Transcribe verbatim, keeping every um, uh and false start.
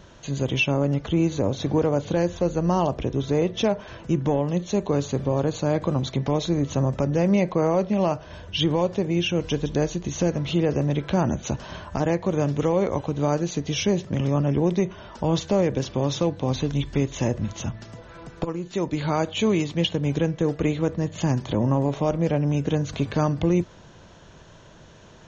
Za rješavanje krize osigurava sredstva za mala preduzeća i bolnice koje se bore sa ekonomskim posljedicama pandemije koja je odnijela živote više od četrdeset sedam hiljada Amerikanaca, a rekordan broj, oko dvadeset šest miliona ljudi, ostao je bez posla u posljednjih pet sedmica. Policija u Bihaću izmješta migrante u prihvatne centre u novoformirani migrantski kamp Lip